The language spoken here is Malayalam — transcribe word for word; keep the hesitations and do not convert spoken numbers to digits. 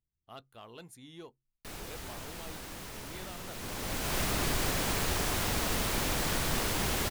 ആ കള്ളൻ സിഇഒ പണവുമായി